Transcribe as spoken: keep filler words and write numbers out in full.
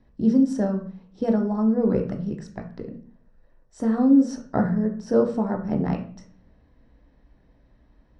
Even so, he had a longer wait than he expected. Sounds are heard so far by night.